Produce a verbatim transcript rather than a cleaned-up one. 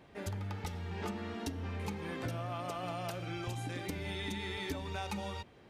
Negarlo sería una